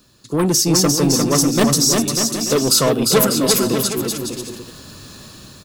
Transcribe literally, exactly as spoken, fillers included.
going to see something that wasn't meant to see, that will solve a different mystery.